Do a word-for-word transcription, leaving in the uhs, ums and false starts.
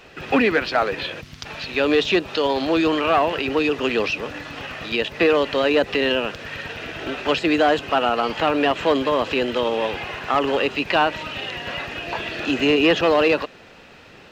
universales. Sí, yo me siento muy honrado y muy orgulloso, ¿no? Y espero todavía tener posibilidades para lanzarme a fondo haciendo algo eficaz y, de, y eso lo haría